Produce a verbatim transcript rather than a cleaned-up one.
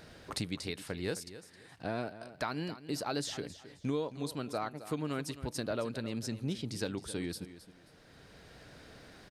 Aktivität verlierst, äh, dann ist alles schön. Nur muss man sagen, fünfundneunzig Prozent aller Unternehmen sind nicht in dieser luxuriösen